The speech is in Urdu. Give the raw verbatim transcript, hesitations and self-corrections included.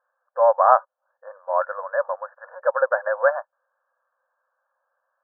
توبہ، ان ماڈلوں نے بمشکل ہی کپڑے پہنے ہوئے ہیں۔